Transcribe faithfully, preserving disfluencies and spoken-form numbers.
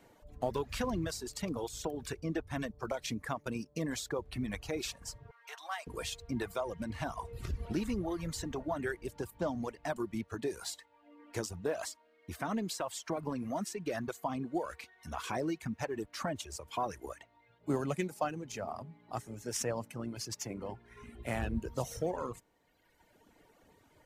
Although Killing Missus Tingle sold to independent production company Interscope Communications, it languished in development hell, leaving Williamson to wonder if the film would ever be produced. Because of this, he found himself struggling once again to find work in the highly competitive trenches of Hollywood. We were looking to find him a job off of the sale of Killing Missus Tingle, and the horror